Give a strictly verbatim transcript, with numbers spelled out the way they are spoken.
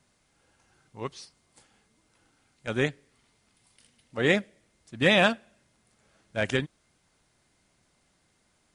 Oups. Regardez. Vous voyez? C'est bien, hein? Avec le...